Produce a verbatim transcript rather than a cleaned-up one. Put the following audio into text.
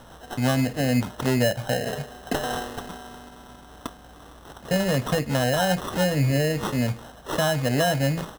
You want to undo that hole. Then I take my last thing here to size eleven.